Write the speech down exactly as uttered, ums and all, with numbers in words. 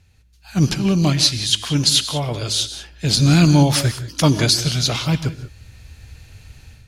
Ampelomyces quinqualis is an anamorphic fungus that is a hyper